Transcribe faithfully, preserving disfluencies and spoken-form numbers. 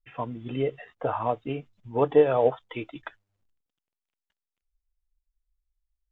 die Familie Esterházy wurde er auch tätig.